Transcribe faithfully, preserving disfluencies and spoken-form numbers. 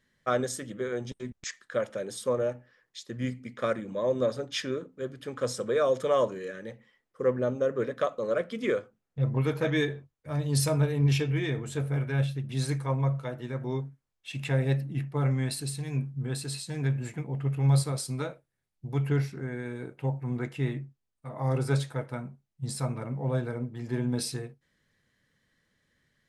tanesi gibi önce küçük bir kar tanesi, sonra işte büyük bir kar yumağı, ondan sonra çığ ve bütün kasabayı altına alıyor yani. Problemler böyle katlanarak gidiyor. Ya burada tabii hani insanlar endişe duyuyor ya, bu sefer de işte gizli kalmak kaydıyla bu şikayet ihbar müessesesinin müessesesinin de düzgün oturtulması aslında bu tür e, toplumdaki arıza çıkartan insanların, olayların bildirilmesi,